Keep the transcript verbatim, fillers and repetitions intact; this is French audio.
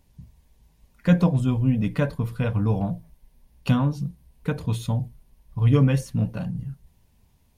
quatorze rue des quatre Frères Laurent, quinze, quatre cents, Riomès-Montagne